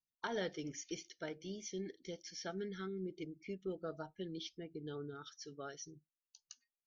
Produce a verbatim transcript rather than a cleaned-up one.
Allerdings ist bei diesen der Zusammenhang mit dem Kyburger Wappen nicht mehr genau nachzuweisen.